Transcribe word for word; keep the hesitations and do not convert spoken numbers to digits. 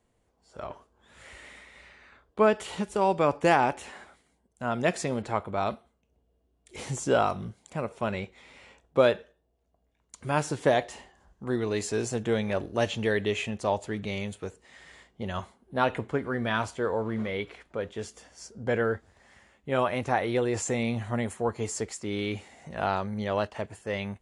So, but it's all about that. Um, next thing I'm going to talk about is um, kind of funny, but Mass Effect re-releases. They're doing a Legendary Edition. It's all three games with, you know, not a complete remaster or remake, but just better, you know, anti-aliasing, running four K sixty, um, you know, that type of thing.